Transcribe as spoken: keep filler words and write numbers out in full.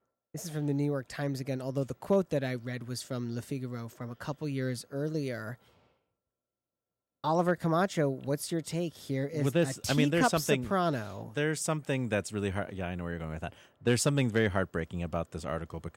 This is from the New York Times again, although the quote that I read was from Le Figaro from a couple years earlier. Oliver Camacho, what's your take? Here is well, this, a teacup I mean, there's something, soprano. There's something that's really hard. Yeah, I know where you're going with that. There's something very heartbreaking about this article because